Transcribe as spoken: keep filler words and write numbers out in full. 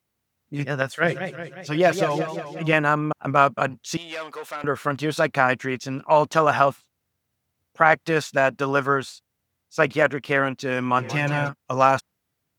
Yeah, that's right. So yeah, so again, I'm I'm a, a C E O and co-founder of Frontier Psychiatry. It's an all telehealth practice that delivers psychiatric care into Montana, Alaska,